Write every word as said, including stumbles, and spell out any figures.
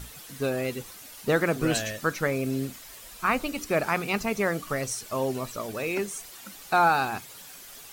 good. They're going to boost right. for Train. I think it's good. I'm anti-Darren Criss almost always. Uh,